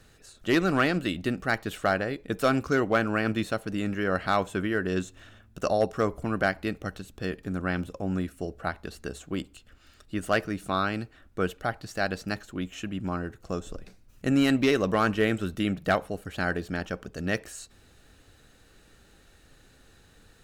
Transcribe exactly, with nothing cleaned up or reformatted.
Jalen Ramsey didn't practice Friday. It's unclear when Ramsey suffered the injury or how severe it is, but the all-pro cornerback didn't participate in the Rams' only full practice this week. He's likely fine, but his practice status next week should be monitored closely. In the N B A, LeBron James was deemed doubtful for Saturday's matchup with the Knicks.